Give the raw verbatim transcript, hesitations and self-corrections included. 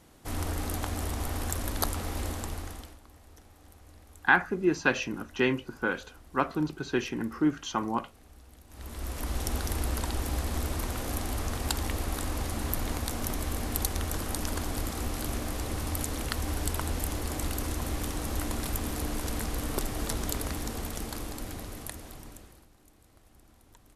After the accession of James the First, Rutland's position improved somewhat.